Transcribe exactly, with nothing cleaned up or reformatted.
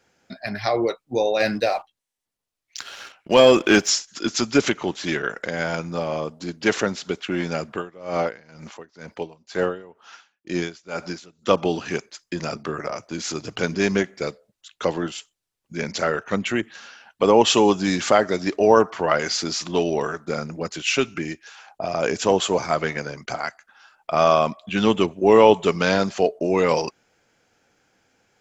and how it will end up? Well, it's it's a difficult year, and uh, the difference between Alberta and, for example, Ontario, is that there's a double hit in Alberta. This is the pandemic that covers the entire country, but also the fact that the oil price is lower than what it should be. Uh, it's also having an impact. Um, you know, the world demand for oil